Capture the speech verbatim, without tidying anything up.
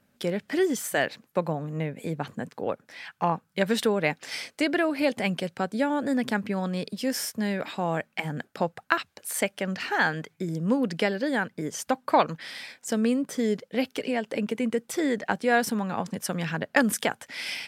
repriser på gång nu i Vattnet går. Ja, jag förstår det. Det beror helt enkelt på att jag, Nina Campioni, just nu har en pop-up second hand i Modgallerian i Stockholm. Så min tid räcker helt enkelt inte tid att göra så många avsnitt som jag hade önskat.